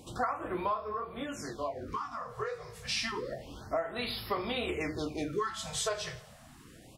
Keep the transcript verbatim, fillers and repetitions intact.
probably the mother of music, or the mother of rhythm for sure. Or at least for me, it, it, it works in such a